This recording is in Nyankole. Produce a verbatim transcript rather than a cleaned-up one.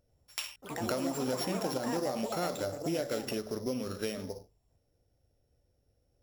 nkamuguza sente zange rwa mukaaga kuyagarukire kuruga omu rurembo.